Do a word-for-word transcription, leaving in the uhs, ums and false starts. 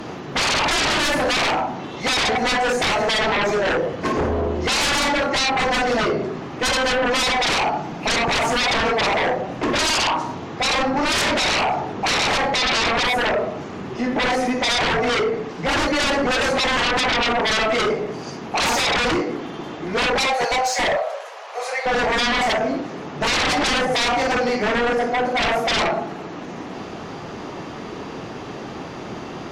या जिल्ह्याचं सातबारा माणसं आहे. यानंतर त्या पद्धतीने त्यानंतर पुन्हा एकदा हा पाचवा भाग पाहतो. कारण पुन्हा एकदा महाराष्ट्राचं ही परिस्थिती तयार होते. गरिबी आणि बेरोजगारी वाढते. अशा वेळी लोकांचं लक्ष दुसरीकडे वळवण्यासाठी धार्मिक आणि जातीमधली घडवण्याचं कठीण असतात.